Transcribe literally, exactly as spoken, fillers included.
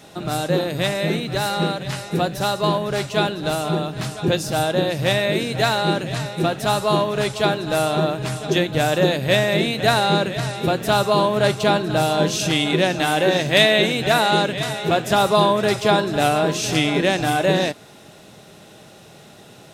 مر حیدر فتبارک الله، پسر حیدر فتبارک الله، جگر حیدر فتبارک الله، شیر نر حیدر فتبارک الله، شیر نر